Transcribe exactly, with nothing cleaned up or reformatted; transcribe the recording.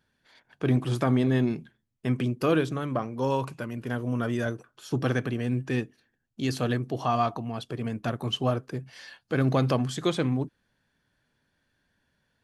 pero incluso también en, en pintores, ¿no? En Van Gogh, que también tenía como una vida súper deprimente y eso le empujaba como a experimentar con su arte. Pero en cuanto a músicos, en mu-